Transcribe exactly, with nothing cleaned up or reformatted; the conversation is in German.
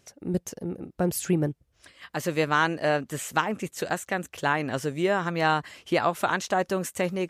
mit ähm, beim Streamen? Also wir waren, äh, das war eigentlich zuerst ganz klein. Also wir haben ja hier auch Veranstaltungstechnik